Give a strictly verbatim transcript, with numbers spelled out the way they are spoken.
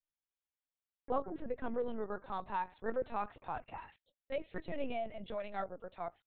Welcome to the Cumberland River Compact's River Talks podcast. Thanks for tuning in and joining our River Talks